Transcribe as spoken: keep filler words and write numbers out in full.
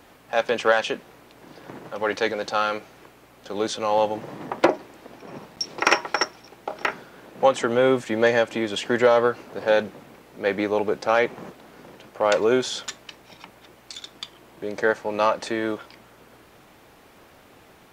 half inch ratchet. I've already taken the time to loosen all of them. Once removed, you may have to use a screwdriver. The head may be a little bit tight to pry it loose. Being careful not to